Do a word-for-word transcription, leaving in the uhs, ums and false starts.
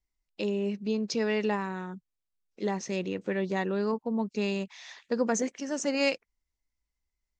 Es bien chévere la, la serie, pero ya luego como que lo que pasa es que esa serie